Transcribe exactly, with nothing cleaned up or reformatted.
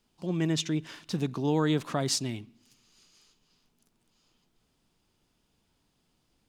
ministry to the glory of Christ's name.